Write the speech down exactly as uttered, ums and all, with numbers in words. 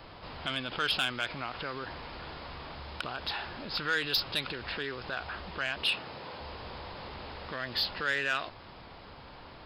I mean, the first time back in October. But it's a very distinctive tree with that branch growing straight out